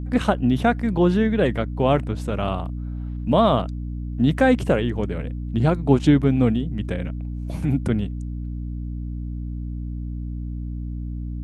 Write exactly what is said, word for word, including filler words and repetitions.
にひゃくごじゅうぐらい学校あるとしたら、まあ、にかい来たらいい方だよね。にひゃくごじゅうぶんのにみたいな。本当に。